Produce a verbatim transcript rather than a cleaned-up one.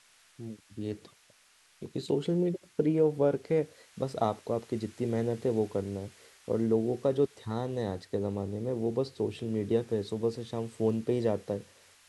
हम्म, ये तो, क्योंकि social media free of work है। बस आपको आपकी जितनी मेहनत है वो करना है। और लोगों का जो ध्यान है आज के ज़माने में वो बस सोशल मीडिया पे है, सुबह से शाम फ़ोन पे ही जाता है।